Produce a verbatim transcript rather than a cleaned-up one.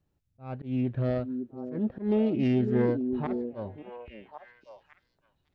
but it certainly is possible.